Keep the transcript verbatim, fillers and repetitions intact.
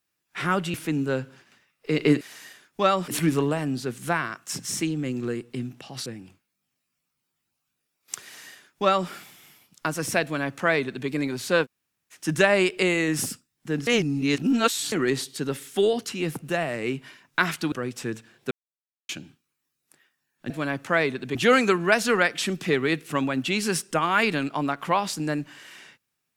How do you find the, it, it, well, through the lens of that seemingly impossible. Well, as I said when I prayed at the beginning of the service, today is the series to the fortieth day after we celebrated the resurrection. And when I prayed at the beginning, during the resurrection period from when Jesus died and on that cross and then